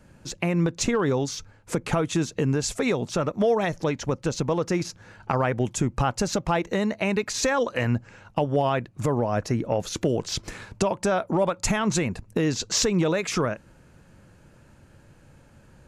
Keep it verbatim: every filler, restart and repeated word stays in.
and materials for coaches in this field so that more athletes with disabilities are able to participate in and excel in a wide variety of sports. Doctor Robert Townsend is Senior Lecturer